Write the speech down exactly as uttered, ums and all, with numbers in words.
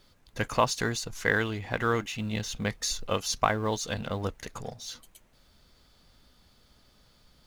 The cluster is a fairly heterogeneous mix of spirals and ellipticals.